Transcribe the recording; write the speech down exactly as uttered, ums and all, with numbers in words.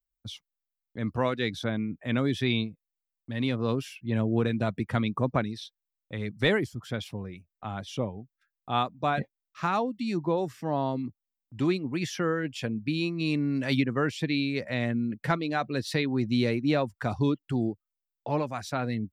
and projects, and and obviously many of those, you know, would end up becoming companies uh, very successfully. Uh, so, uh, but yeah. how do you go from doing research and being in a university and coming up, let's say, with the idea of Kahoot to all of a sudden